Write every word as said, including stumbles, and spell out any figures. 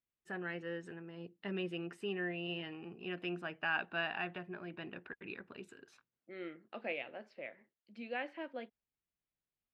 sunrises and ama- amazing scenery and, you know, things like that. But I've definitely been to prettier places. Mm, okay, yeah, that's fair. Do you guys have like